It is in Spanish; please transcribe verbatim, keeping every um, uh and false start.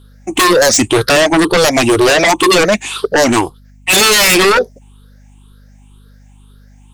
si tú estás de acuerdo con la mayoría de las opiniones o no. Y luego